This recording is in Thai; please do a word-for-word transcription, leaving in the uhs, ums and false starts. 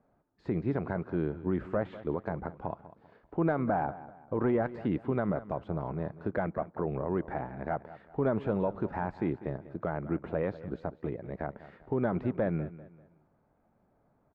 สิ่งที่สำคัญคือ refresh หรือว่าการพักผ่อนผู้นำแบบ reactive ผู้นำแบบตอบสนองเนี่ยคือการปรับปรุงแล้ว repair นะครับผู้นำเชิงลบคือ passive เนี่ยคือการ replace หรือสับเปลี่ยนนะครับผู้นำที่เป็น